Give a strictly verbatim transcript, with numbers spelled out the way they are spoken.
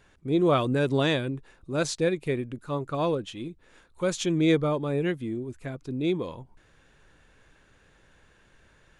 Meanwhile, Ned Land, less dedicated to conchology, questioned me about my interview with Captain Nemo.